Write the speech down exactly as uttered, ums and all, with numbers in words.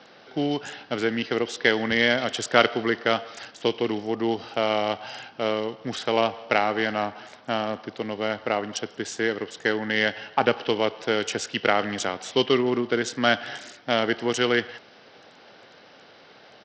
v zemích Evropské unie a Česká republika z tohoto důvodu musela právě na tyto nové právní předpisy Evropské unie adaptovat český právní řád. Z tohoto důvodu tedy jsme vytvořili